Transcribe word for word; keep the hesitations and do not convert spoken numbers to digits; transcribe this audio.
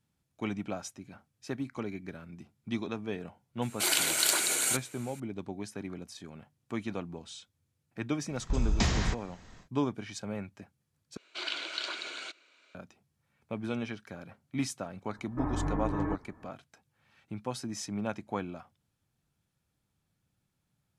Quelle di plastica, sia piccole che grandi. Dico davvero, non pazzia. Resto immobile dopo questa rivelazione. Poi chiedo al boss: e dove si nasconde questo tesoro? Dove precisamente? Ma bisogna cercare. Lì sta, in qualche buco scavato da qualche parte, in posti disseminati qua e là.